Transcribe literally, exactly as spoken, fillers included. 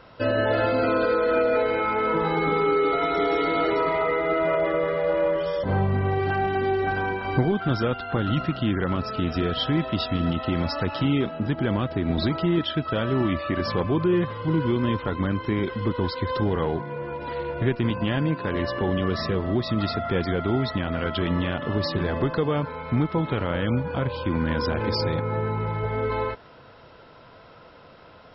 Год назад палітыкі і грамадскія дзеячы, пісьменнікі і мастакі, дыпламаты і музыкі чыталі ў эфіры «Свабоды» улюбёныя фрагменты быкаўскіх твораў. Гэтымі днямі, калі исполнілася восемьдесят пять гадоў з дня нараджэння Васіля Быкова, мы паўтараем архіўныя запісы.